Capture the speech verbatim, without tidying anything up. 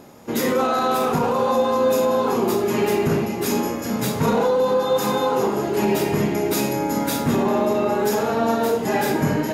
You are holy, holy, Lord of heaven.